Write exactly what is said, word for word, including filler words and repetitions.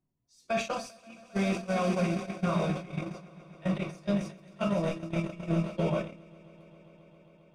Special steep-grade railway technologies and extensive tunneling may be employed.